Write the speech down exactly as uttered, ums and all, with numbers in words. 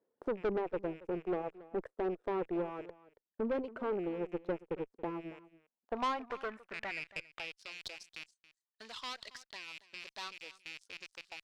Its benevolence and love extend far beyond, and when economy has adjusted its balance, the mind begins to benefit by its own justice, and the heart expands in the boundlessness of its effect.